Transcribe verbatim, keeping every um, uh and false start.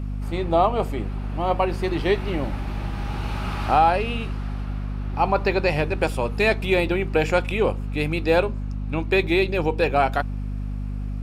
Sim, não, meu filho. Não vai aparecer de jeito nenhum. Aí a manteiga derrete, né, pessoal? Tem aqui ainda um empréstimo aqui, ó, que eles me deram. Não peguei, nem vou pegar a